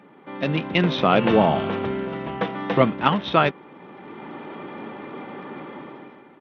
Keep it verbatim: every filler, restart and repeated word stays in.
and the inside wall. From outside